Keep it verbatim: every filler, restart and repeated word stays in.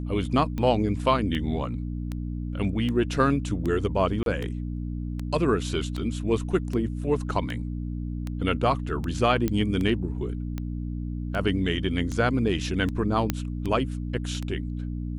I was not long in finding one, and we returned to where the body lay. Other assistance was quickly forthcoming, and a doctor residing in the neighborhood, having made an examination and pronounced life extinct,